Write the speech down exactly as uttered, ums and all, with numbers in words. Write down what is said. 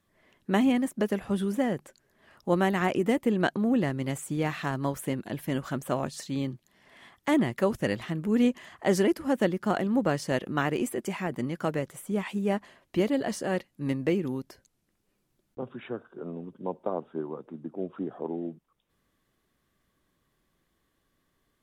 ما هي نسبة الحجوزات؟ وما العائدات المأمولة من السياحة موسم ألفين وخمسة وعشرين؟ أنا كوثر الحنبوري أجريت هذا اللقاء المباشر مع رئيس اتحاد النقابات السياحية بيير الأشقر من بيروت. ما في شك أنه مثل ما بتعرفي وقت اللي بيكون في حروب